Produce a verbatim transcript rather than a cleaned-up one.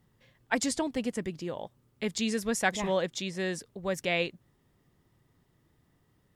I just don't think it's a big deal. If Jesus was sexual, yeah. if Jesus was gay,